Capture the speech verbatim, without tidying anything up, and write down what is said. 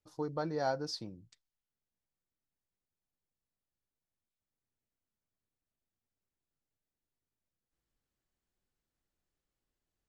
foi baleada assim.